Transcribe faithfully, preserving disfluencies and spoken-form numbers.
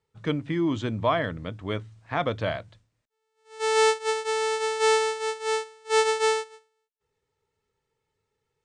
Confuse environment with habitat.